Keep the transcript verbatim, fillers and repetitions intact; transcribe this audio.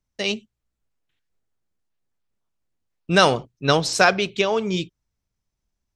Tem. Não, não sabe quem é o Nick.